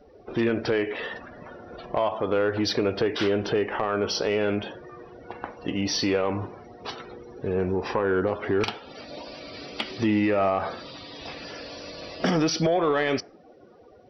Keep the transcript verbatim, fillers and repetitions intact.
the intake off of there. He's going to take the intake harness and the E C M, and we'll fire it up here. The uh, this motor ran